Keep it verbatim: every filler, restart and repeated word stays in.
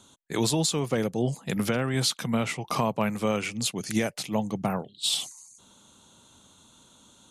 It was also available in various commercial carbine versions with yet longer barrels.